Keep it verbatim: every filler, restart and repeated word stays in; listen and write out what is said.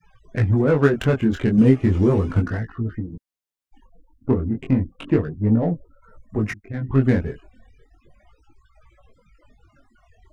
and whoever it touches can make his will and contract for the fee. Well, you can't kill it, you know, but you can prevent it.